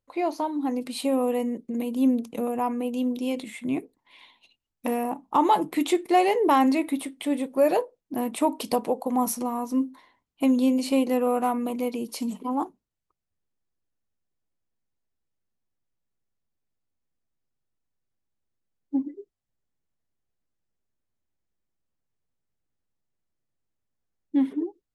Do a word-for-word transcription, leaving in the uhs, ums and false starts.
okuyorsam hani bir şey öğrenmeliyim, öğrenmeliyim diye düşünüyorum. Ee, ama küçüklerin bence küçük çocukların e, çok kitap okuması lazım. Hem yeni şeyler öğrenmeleri için falan. Hı hı. Hı hı.